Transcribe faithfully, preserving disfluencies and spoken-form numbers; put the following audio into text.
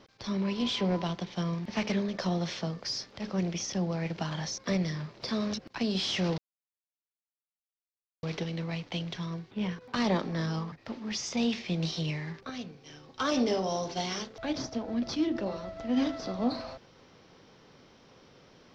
Tom, are you sure about the phone? If I could only call the folks. They're going to be so worried about us. I know. Tom, are you sure we're doing the right thing, Tom? Yeah. I don't know, but we're safe in here. I know. I know all that. I just don't want you to go out there, that's all.